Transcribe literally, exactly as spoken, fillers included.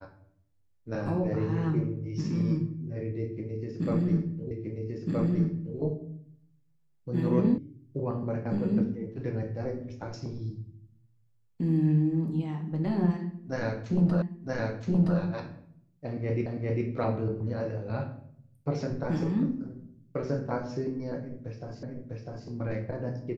Nah, Oh, dari paham. definisi Mhm. dari definisi seperti Mhm. itu definisi seperti Mhm. itu, menurut Mhm. uang mereka Mhm. bekerja itu dengan cara investasi. Mmm, iya bener, Nah, cuma gitu. nah, cuma yang jadi yang jadi problemnya adalah persentase Mhm. persen persentasenya investasi investasi mereka dan